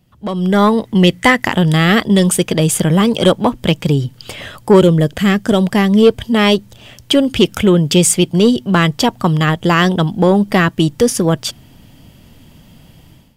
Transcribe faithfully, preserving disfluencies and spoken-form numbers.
បំណងមេត្តាករុណានិងសេចក្តីស្រឡាញ់របស់ព្រះគ្រីស្ទគួររំលឹកថាក្រុមការងារផ្នែកជនភៀសខ្លួន Jesuit នេះបានចាប់កំណើតឡើងដំបូងកាលពីទសវត្សរ៍